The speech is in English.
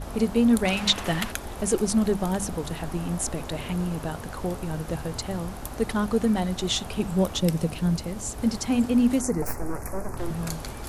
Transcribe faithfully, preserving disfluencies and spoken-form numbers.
It had been arranged that, as it was not advisable to have the inspector hanging about the courtyard of the hotel, the clerk or the manager should keep watch over the Countess and detain any visitors who were further from her.